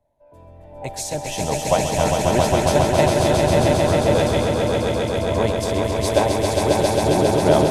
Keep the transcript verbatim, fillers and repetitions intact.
Exceptional flight characteristics and great safety status with